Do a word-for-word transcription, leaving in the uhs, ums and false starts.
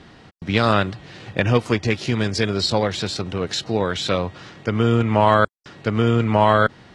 beyond, and hopefully take humans into the solar system to explore. So the moon, Mars, the moon, Mars.